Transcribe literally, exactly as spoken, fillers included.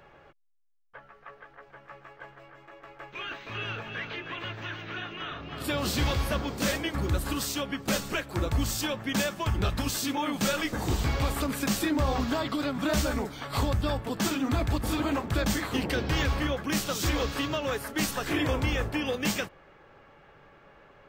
Ceo život sam u treningu, da srušio bi prepreku, da gušio bi nevolju na duši moju veliku. Pa sam se cimao u najgorem vremenu, hodao po trnju, ne po crvenom tepihu. I kad nije bio blistav život, imalo je smisla, krivo nije bilo nikad.